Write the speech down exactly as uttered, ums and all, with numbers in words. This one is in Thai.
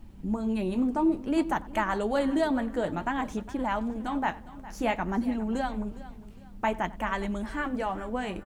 มึงอย่างนี้มึงต้องรีบจัดการแล้วเว้ยเรื่องมันเกิดมาตั้งอาทิตย์ที่แล้วมึงต้องแบบเคลียร์กับมันให้รู้เรื่องมึงไปจัดการเลยมึงห้ามยอมนะเว้ย